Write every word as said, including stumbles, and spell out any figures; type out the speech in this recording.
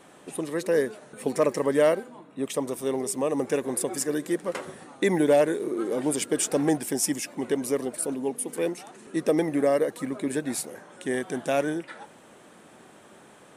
O que nos resta é voltar a trabalhar, e é o que estamos a fazer ao longo da semana, manter a condição física da equipa e melhorar uh, alguns aspectos também defensivos, que cometemos erros na função do gol que sofremos, e também melhorar aquilo que eu já disse, não é? Que é tentar